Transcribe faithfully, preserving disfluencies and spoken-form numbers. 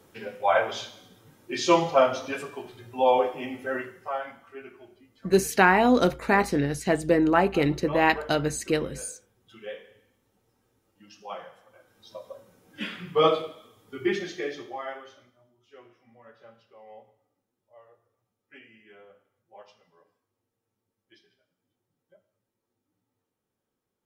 is sometimes difficult to deploy in very time-critical detail. The style of Cratinus has been likened to that of Aeschylus. Today, use wire for that, stuff like that. But the business case of wireless, and I will show you some more examples going on, are a pretty uh, large number of business